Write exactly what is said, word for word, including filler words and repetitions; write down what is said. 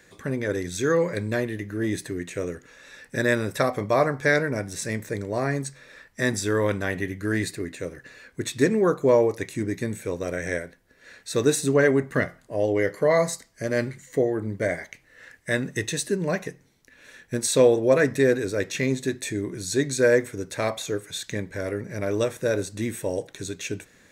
printing at a zero and ninety degrees to each other. And then in the top and bottom pattern, I did the same thing, lines and zero and ninety degrees to each other, which didn't work well with the cubic infill that I had. So this is the way I would print, all the way across and then forward and back. And it just didn't like it. And so what I did is I changed it to zigzag for the top surface skin pattern, and I left that as default because it should